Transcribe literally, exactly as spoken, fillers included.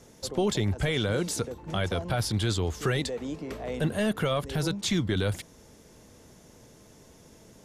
Transporting payloads, either passengers or freight, an aircraft has a tubular fuel.